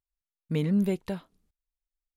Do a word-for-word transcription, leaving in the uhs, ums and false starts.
mellemvægter